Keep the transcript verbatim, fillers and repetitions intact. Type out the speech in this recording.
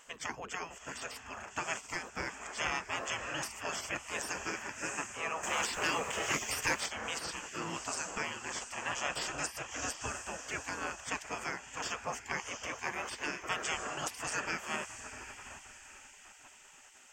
من udziału w naszych sportowych kampach, gdzie będzie mnóstwo świetnie zabawy i również nauki, jak stać się mistrzem. O to zadbają nasi trenerzy. Trzy dyscypliny sportu: piłka siatkowa, koszykówka i piłka ręczna. Będzie mnóstwo zabawy.